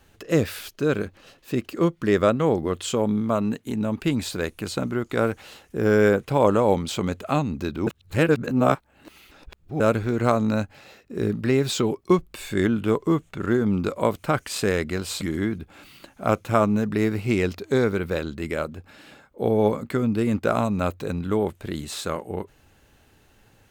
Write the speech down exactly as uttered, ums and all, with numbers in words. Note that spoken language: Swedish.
efter fick uppleva något som man inom pingstväckelsen brukar eh, tala om som ett andedop. Där hur han eh, blev så uppfylld och upprymd av tacksägelse Gud att han blev helt överväldigad och kunde inte annat än lovprisa och